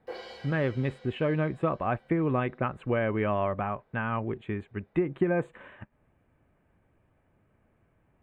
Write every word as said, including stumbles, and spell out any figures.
May have missed the show notes up, but I feel like that's where we are about now, which is ridiculous.